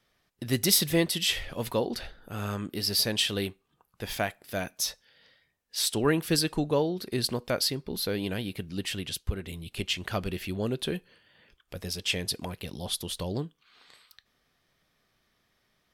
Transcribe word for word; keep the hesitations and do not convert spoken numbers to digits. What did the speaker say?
The disadvantage of gold um, is essentially the fact that storing physical gold is not that simple. So, you know, you could literally just put it in your kitchen cupboard if you wanted to, but there's a chance it might get lost or stolen.